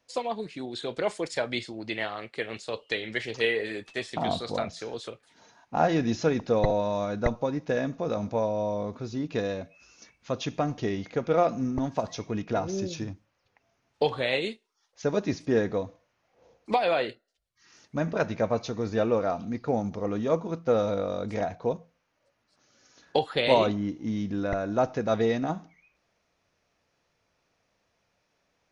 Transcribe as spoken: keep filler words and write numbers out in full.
stomaco chiuso, però forse è abitudine anche, non so te, invece te, te sei più Ah, può essere. sostanzioso. Ah, io di solito è da un po' di tempo, da un po' così che faccio i pancake, però non faccio quelli Uh. classici. Ok, Se vuoi ti spiego. vai, vai. Ma in pratica faccio così, allora mi compro lo yogurt eh, greco, Ok, poi il latte d'avena,